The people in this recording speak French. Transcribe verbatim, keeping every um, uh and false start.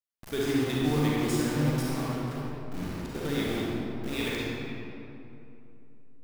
Faites le dépôt avec les cinq extra.